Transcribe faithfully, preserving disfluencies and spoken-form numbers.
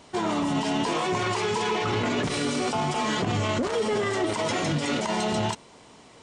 Unitas.